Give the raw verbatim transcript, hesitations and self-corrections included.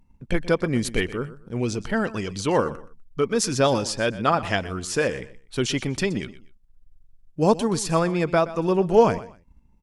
picked up a newspaper and was apparently absorbed, but Missus Ellis had not had her say, so she continued. Walter was telling me about the little boy.